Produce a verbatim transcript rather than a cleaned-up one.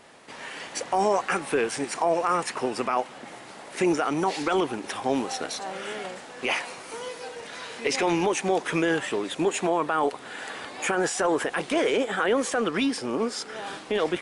It's all adverts and it's all articles about things that are not relevant to homelessness. Oh, really? Yeah. It's gone much more commercial. It's much more about trying to sell the thing. I get it. I understand the reasons. Yeah. You know,